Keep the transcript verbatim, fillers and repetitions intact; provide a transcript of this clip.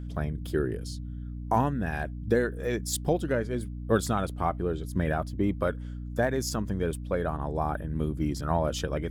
plain curious. On that, there it's Poltergeist is, or it's not as popular as it's made out to be, but that is something that is played on a lot in movies and all that shit. Like, it,